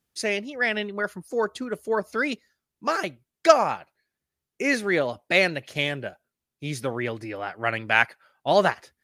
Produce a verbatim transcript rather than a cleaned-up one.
saying he ran anywhere from four two to four three. My God, Israel Abanikanda. He's the real deal at running back. All that